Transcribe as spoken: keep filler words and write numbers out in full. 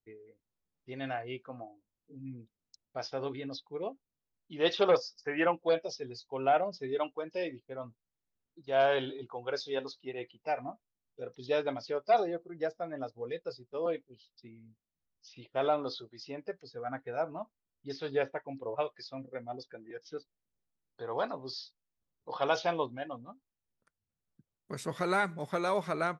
que tienen ahí como un pasado bien oscuro. Y de hecho los se dieron cuenta, se les colaron, se dieron cuenta y dijeron, ya el, el Congreso ya los quiere quitar, ¿no? Pero pues ya es demasiado tarde, yo creo que ya están en las boletas y todo, y pues si, si jalan lo suficiente, pues se van a quedar, ¿no? Y eso ya está comprobado que son re malos candidatos. Pero bueno, pues ojalá sean los menos, ¿no? Pues ojalá, ojalá, ojalá.